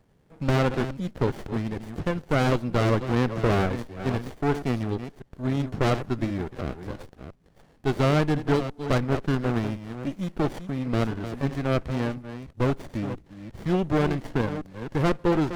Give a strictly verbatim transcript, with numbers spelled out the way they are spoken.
Monica Eco Fleet a ten thousand dollars grand prize in its fourth annual Green Product of the Year contest. Designed and built by Mercury Marine, the EcoScreen monitors engine R P M, boat speed, fuel burn, and trim to help boaters